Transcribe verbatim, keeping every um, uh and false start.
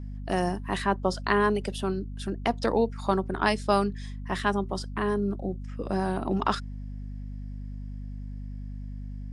Uh, hij gaat pas aan. Ik heb zo'n, zo'n app erop, gewoon op een iPhone. Hij gaat dan pas aan op uh, om acht